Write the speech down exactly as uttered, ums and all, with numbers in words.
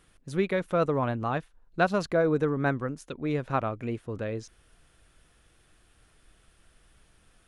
As we go further on in life, let us go with the remembrance that we have had our gleeful days,